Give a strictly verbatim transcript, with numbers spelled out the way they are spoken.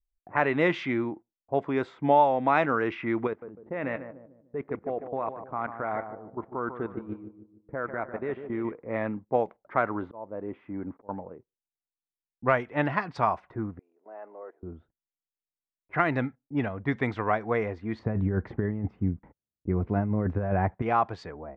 had an issue, hopefully a small, minor issue with the tenant, they could both pull out the contract, refer to the paragraph at issue, and both try to resolve that issue informally. Right, and hats off to the landlord who's trying to, you know, do things the right way. As you said, your experience, you deal with landlords that act the opposite way.